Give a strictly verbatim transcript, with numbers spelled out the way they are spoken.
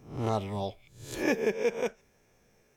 Not at all.